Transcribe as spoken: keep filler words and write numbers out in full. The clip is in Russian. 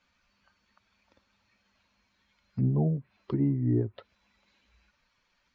Ну, привет.